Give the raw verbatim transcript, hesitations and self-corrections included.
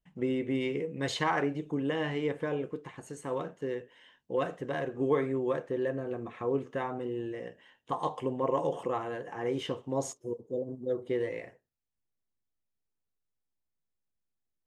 ب- بمشاعري دي كلها هي فعلا اللي كنت حاسسها وقت وقت بقى رجوعي، ووقت اللي انا لما حاولت اعمل تأقلم مرة اخرى على على العيشة في مصر والكلام ده وكده يعني.